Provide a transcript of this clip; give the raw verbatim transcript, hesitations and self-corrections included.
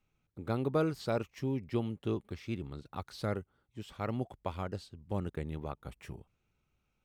گنگبل سر چھُ جۆم تہٕ کٔشیٖر مَنٛز اَكھ سَر یُس ہرمُکھ پہاڑَس بۄنہٕ کَنہِ واقعہ چھُ۔